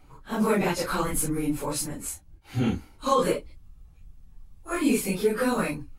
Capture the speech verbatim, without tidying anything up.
I'm going back to call in some reinforcements. Hmm. Hold it. Where do you think you're going?